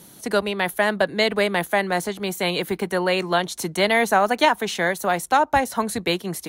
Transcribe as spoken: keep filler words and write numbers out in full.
to go meet my friend, but midway my friend messaged me saying if we could delay lunch to dinner. So I was like, yeah, for sure. So I stopped by Seongsu Baking Studio.